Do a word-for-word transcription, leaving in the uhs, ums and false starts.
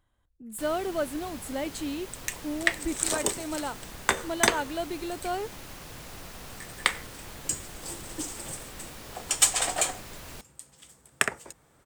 जड वजनं उचलायची खूप भीती वाटते मला. मला लागलं बिगलं तर?